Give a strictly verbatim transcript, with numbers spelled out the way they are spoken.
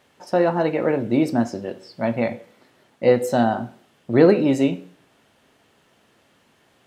I'll tell you how to get rid of these messages right here. It's uh, really easy.